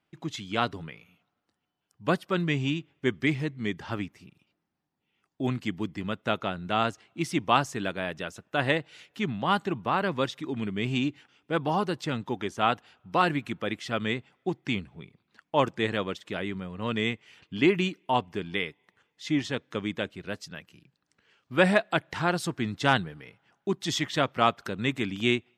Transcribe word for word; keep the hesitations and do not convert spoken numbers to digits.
कुछ यादों में। बचपन में ही वे बेहद मेधावी थी। उनकी बुद्धिमत्ता का अंदाज इसी बात से लगाया जा सकता है कि मात्र बारह वर्ष की उम्र में ही वह बहुत अच्छे अंकों के साथ बारहवीं की परीक्षा में उत्तीर्ण हुई और तेरह वर्ष की आयु में उन्होंने लेडी ऑफ द लेक शीर्षक कविता की रचना की। वह अठारह सौ पंचानवे में उच्च शिक्षा प्राप्त करने के लिए